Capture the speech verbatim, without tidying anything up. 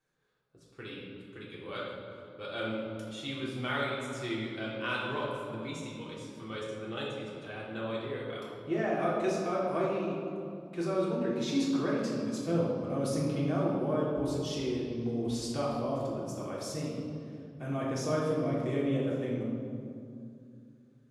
That's pretty pretty good work. But um, she was married to um, Ad Rock from the Beastie Boys for most of the nineties, which I had no idea about. Yeah, because I, I, because I, I was wondering, because she's great in this film, and I was thinking, oh, why wasn't she in more stuff afterwards that I've seen? And like aside from like the only other thing